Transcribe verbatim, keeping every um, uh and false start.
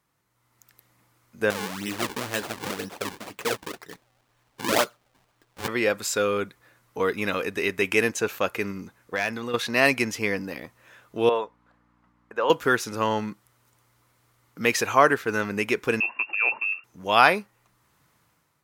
The musician hasn't been so be careful. Not every episode, or you know, it, it, they get into fucking random little shenanigans here and there. Well, the old person's home makes it harder for them, and they get put in. Why?